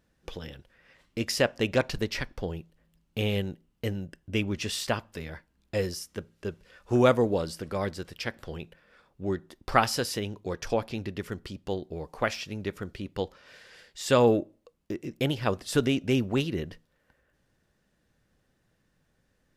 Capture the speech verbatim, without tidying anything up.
plan, except they got to the checkpoint and and they were just stopped there as the, the whoever was the guards at the checkpoint were processing or talking to different people or questioning different people. So anyhow, so they, they waited